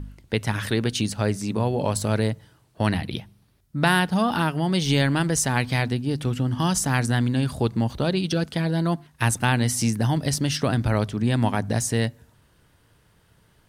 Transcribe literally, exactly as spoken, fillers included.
به تخریب چیزهای زیبا و آثار هنریه. بعدها اقوام ژرمن به سرکردگی توتون‌ها سرزمینای خودمختاری ایجاد کردن و از قرن سیزدهم اسمش رو امپراتوری مقدس